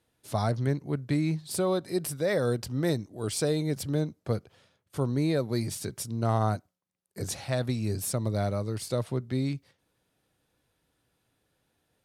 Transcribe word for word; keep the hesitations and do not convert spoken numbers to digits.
five mint would be. So it, it's there. It's mint. We're saying it's mint, but for me at least, it's not as heavy as some of that other stuff would be.